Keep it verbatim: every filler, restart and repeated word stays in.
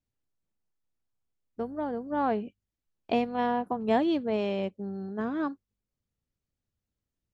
Đúng rồi, đúng rồi. Em à, còn nhớ gì về ừ, nó không?